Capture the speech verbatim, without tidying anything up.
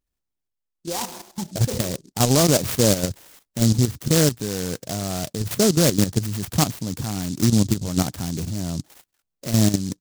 Yeah. Okay, I love that show, and his character uh, is so great, you know, because he's just constantly kind, even when people are not kind to him. And